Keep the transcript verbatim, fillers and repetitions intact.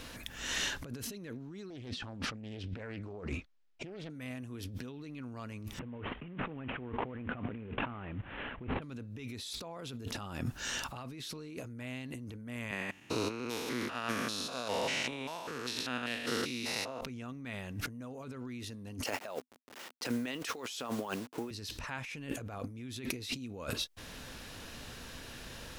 But the thing that really hits home for me is Berry Gordy. Here was a man who was building and running the most influential recording company of the time with some of the biggest stars of the time. Obviously, a man in demand. A young man for no other reason than to help, to mentor someone who is as passionate about music as he was.